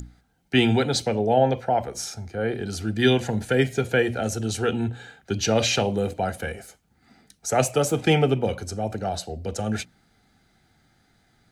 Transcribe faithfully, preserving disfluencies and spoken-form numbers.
being witnessed by the law and the prophets. Okay, it is revealed from faith to faith, as it is written, the just shall live by faith. So that's, that's the theme of the book. It's about the gospel. But to understand